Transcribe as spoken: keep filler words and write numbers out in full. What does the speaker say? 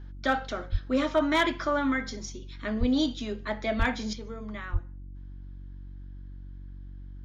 Doctor, we have a medical emergency and we need you at the emergency room now.